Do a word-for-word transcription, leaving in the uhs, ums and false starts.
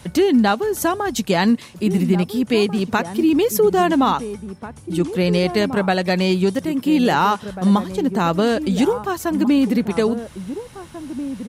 නව සමාජිකයන් ඉදිරි දින කිහිපයේදී පත්කිරීමේ සූදානමක්. යුක්‍රේනයට ප්‍රබල ගණයේ යුද ටැංකියලා මහජනතාව යුරෝපා සංගමයේ ඉදිරිපිට